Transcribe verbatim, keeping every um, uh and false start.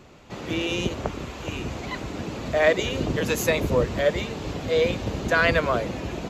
B E. Eddie, here's a saying for it. Eddie ate dynamite.